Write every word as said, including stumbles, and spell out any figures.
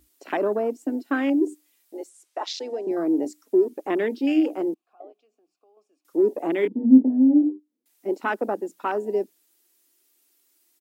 tidal wave sometimes, and especially when you're in this group energy, and colleges and schools is group energy, and talk about this positive